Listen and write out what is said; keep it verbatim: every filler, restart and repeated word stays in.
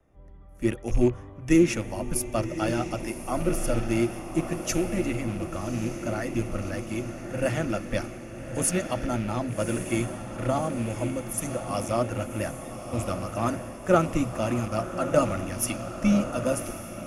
ਫਿਰ ਉਹ ਦੇਸ਼ ਵਾਪਸ ਪਰਤ ਆਇਆ ਅਤੇ ਅੰਮ੍ਰਿਤਸਰ ਦੇ ਇੱਕ ਛੋਟੇ ਜਿਹੇ ਮਕਾਨ ਨੂੰ ਕਿਰਾਏ ਦੇ ਉੱਪਰ ਲੈ ਕੇ ਰਹਿਣ ਲੱਗ ਪਿਆ। ਉਸਨੇ ਆਪਣਾ ਨਾਮ ਬਦਲ ਕੇ ਰਾਮ ਮੁਹੰਮਦ ਸਿੰਘ ਆਜ਼ਾਦ ਰੱਖ ਲਿਆ। ਉਸ ਦਾ ਮਕਾਨ ਕ੍ਰਾਂਤੀਕਾਰੀਆਂ ਦਾ ਅੱਡਾ ਬਣ ਗਿਆ ਸੀ। ਤੀਹ ਅਗਸਤ